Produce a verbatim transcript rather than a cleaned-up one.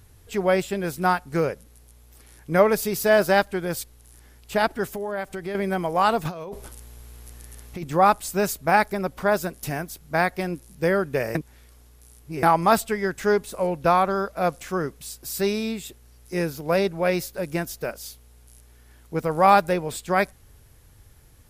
situation is not good. Notice he says after this, chapter four, after giving them a lot of hope, he drops this back in the present tense, back in their day. Now muster your troops, O daughter of troops. Siege is laid waste against us. With a rod they will strike.